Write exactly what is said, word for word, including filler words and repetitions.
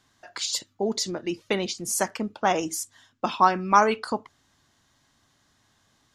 ultimately finished in second place behind married couple